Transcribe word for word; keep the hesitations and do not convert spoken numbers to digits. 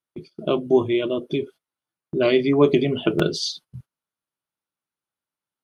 Abbuh ya Latif, lɛib-iw akked imeḥbas.